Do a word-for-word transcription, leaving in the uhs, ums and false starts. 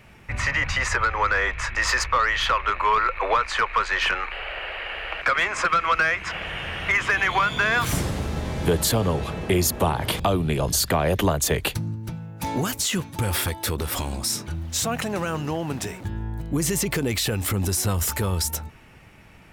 C D T seven one eight, this is Paris Charles de Gaulle, what's your position? Come in, seven one eight. Is anyone there? The Tunnel is back, only on Sky Atlantic. What's your perfect Tour de France? Cycling around Normandy with easy connection from the south coast.